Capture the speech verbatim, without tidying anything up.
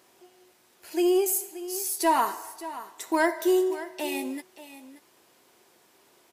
Please stop twerking in